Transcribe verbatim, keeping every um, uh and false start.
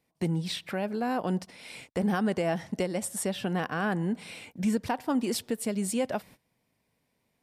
The Niche Traveler. Und der Name, der, der lässt es ja schon erahnen. Diese Plattform, die ist spezialisiert auf